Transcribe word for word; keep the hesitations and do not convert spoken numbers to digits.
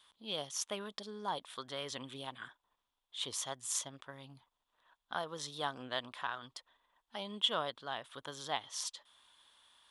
Yes, they were delightful days in Vienna, she said, simpering. I was young then, Count. I enjoyed life with a zest.